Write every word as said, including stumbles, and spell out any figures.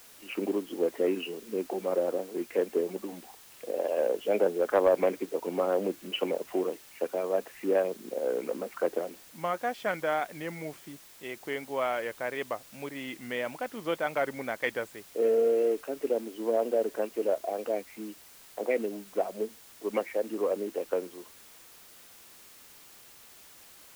kushungurudzwa chaizvo negomarara rekanza yemudumbu. Zvanga zvakavamanikidza kwemwedzi mishoma yapfuura, saka vatisiya namasikati ano. Makashanda nemufi kwenguva yakareba muri meya, mukatiudza kuti anga ari munhu akaita sei? Kansela Muzuva anga ari kansela anga achi anga ine udzamu hwemashandiro anoita Kanzuru.